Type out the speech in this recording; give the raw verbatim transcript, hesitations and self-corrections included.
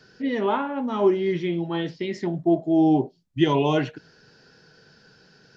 Tem lá na origem uma essência um pouco biológica